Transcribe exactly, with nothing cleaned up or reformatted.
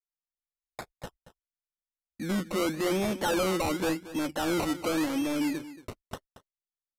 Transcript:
Biko, jee ka m gbado maka nzukọ na Mọnde.